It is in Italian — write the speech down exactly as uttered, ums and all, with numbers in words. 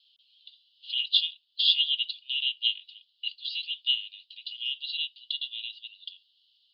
Fletcher sceglie di tornare indietro e così rinviene, ritrovandosi nel punto dove era svenuto.